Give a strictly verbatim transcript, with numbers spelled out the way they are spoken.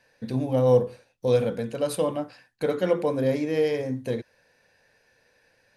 un jugador o de repente la zona, creo que lo pondría ahí de entre